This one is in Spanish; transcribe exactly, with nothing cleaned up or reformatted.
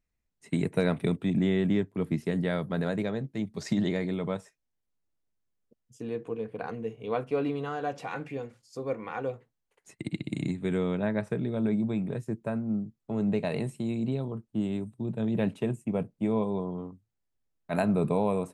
Sí, ya está campeón Pi- Li- Liverpool oficial, ya matemáticamente imposible que alguien lo pase. Ese Liverpool es grande. Igual quedó eliminado de la Champions. Súper malo. Sí, pero nada que hacerle, igual los equipos ingleses están como en decadencia, yo diría, porque puta, mira, el Chelsea partió ganando todo,